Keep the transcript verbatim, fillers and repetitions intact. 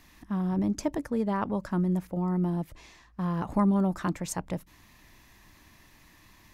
Um, and typically that will come in the form of uh, hormonal contraceptive